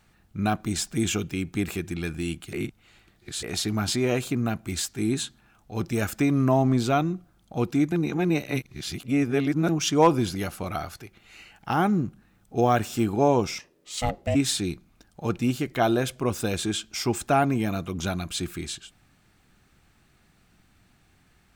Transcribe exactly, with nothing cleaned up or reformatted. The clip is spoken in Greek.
να πιστείς ότι υπήρχε τηλεδιοίκηση. Σημασία έχει να πιστείς ότι αυτοί νόμιζαν ότι ήταν η δεν είναι ουσιώδης διαφορά αυτή. Αν ο αρχηγός πείσει ότι είχε καλές προθέσεις, σου φτάνει για να τον ξαναψηφίσεις.